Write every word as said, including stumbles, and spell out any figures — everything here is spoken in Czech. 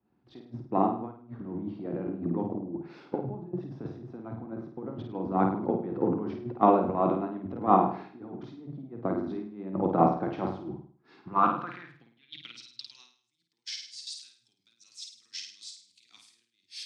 z plánovaných nových jaderných bloků. Opozici se sice nakonec podařilo zákon opět odložit, ale vláda na něm trvá. Jeho přijetí je tak zřejmě jen otázka času. Vláda také v pondělí prezentovala nový plošný systém kompenzací pro živnostníky a firmy.